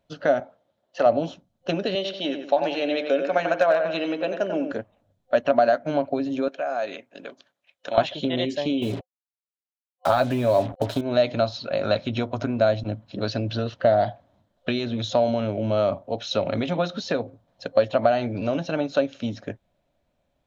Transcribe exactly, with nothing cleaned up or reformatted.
ficar, sei lá, vamos, tem muita gente que forma engenharia mecânica, mas não vai trabalhar com engenharia mecânica nunca. Vai trabalhar com uma coisa de outra área, entendeu? Então acho que meio que abre ó, um pouquinho o leque, nosso, é, leque de oportunidade, né? Porque você não precisa ficar preso em só uma, uma opção. É a mesma coisa que o seu. Você pode trabalhar em, não necessariamente só em física.